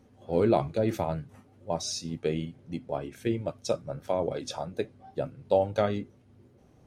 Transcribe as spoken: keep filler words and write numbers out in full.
海南雞飯或是被列為非物質文化遺產的仁當雞